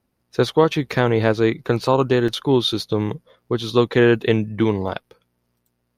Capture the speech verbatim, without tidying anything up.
Sequatchie County has a consolidated school system which is located in Dunlap.